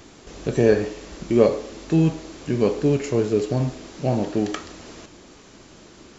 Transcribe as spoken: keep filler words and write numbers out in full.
okay you got two you got two choices one one or two